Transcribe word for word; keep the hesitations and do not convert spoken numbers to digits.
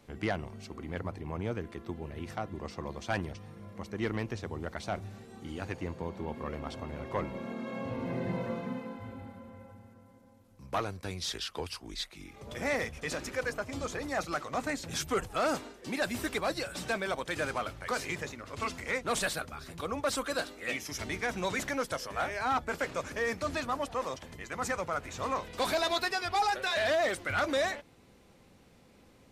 El piano, su primer matrimonio del que tuvo una hija, duró solo dos años. Posteriormente se volvió a casar y hace tiempo tuvo problemas con el alcohol. Ballantines Scotch Whisky. ¡Eh! Esa chica te está haciendo señas, ¿la conoces? Es verdad. Mira, dice que vayas. Dame la botella de Ballantines. ¿Qué dices? ¿Y nosotros qué? No seas salvaje. Con un vaso quedas bien. ¿Y sus amigas? ¿No veis que no estás sola? Eh, ah, perfecto. Eh, entonces vamos todos. Es demasiado para ti solo. ¡Coge la botella de Ballantines! ¡Eh! ¡Esperadme!